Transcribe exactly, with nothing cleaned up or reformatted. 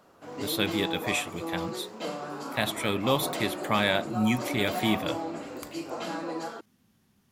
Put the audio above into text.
the Soviet official recounts, Castro lost his prior nuclear fever.